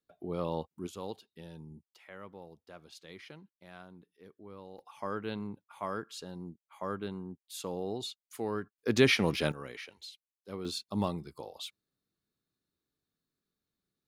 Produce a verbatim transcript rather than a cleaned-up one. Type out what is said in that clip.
will result in terrible devastation, and it will harden hearts and harden souls for additional generations. That was among the goals.